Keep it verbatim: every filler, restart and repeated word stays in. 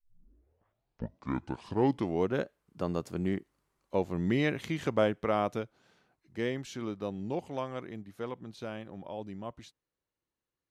pakketten groter worden dan dat we nu over meer gigabyte praten. Games zullen dan nog langer in development zijn om al die mapjes